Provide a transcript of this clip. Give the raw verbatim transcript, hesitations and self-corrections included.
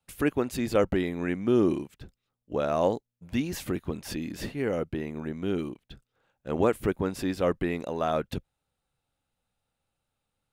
frequencies are being removed. Well, these frequencies here are being removed. And what frequencies are being allowed to